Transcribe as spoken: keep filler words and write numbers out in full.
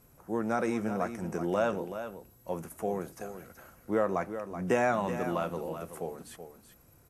We're not even like in the level of the forest down here. We are like down the level of the forest.